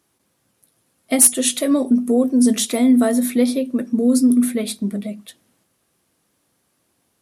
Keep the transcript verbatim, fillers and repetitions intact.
Äste, Stämme und Boden sind stellenweise flächig mit Moosen und Flechten bedeckt.